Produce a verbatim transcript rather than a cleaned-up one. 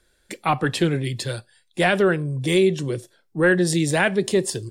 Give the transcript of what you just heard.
opportunity to gather and engage with rare disease advocates and